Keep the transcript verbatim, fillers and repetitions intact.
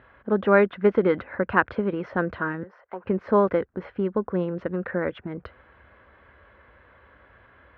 Little George visited her captivity sometimes, and consoled it with feeble gleams of encouragement.